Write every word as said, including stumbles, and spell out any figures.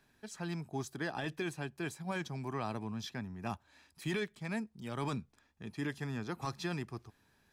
살림 고수들의 알뜰살뜰 생활 정보를 알아보는 시간입니다. 뒤를 캐는 여러분, 뒤를 캐는 여자 곽지연 리포터.